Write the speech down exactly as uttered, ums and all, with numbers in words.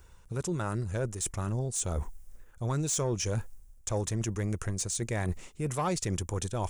The little man heard this plan also, and when the soldier told him to bring the princess again, he advised him to put it off,